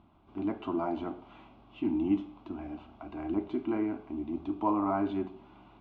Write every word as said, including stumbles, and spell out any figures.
electrolyzer, you need to have a dielectric layer and you need to polarize it